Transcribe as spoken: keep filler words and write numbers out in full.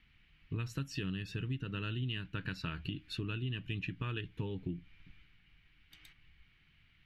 La stazione è servita dalla linea Takasaki sulla linea principale Tōhoku.